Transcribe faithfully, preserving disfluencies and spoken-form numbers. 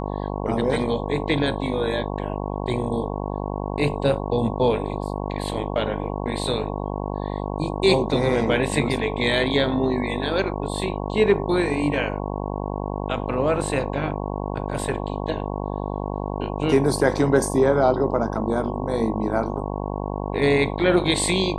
Porque tengo este látigo de acá, tengo estos pompones que son para los pezones. Y esto okay, que me parece que le quedaría muy bien. A ver, si quiere puede ir a, a probarse acá, acá cerquita. ¿Tiene usted aquí un vestier, algo para cambiarme y mirarlo? Eh, claro que sí,